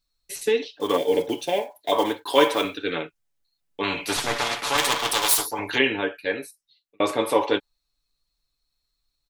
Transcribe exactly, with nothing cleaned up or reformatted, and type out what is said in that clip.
oder, oder Butter, aber mit Kräutern drinnen. Und das schmeckt dann mit Kräuterbutter, was du vom Grillen halt kennst. Und das kannst du auf dein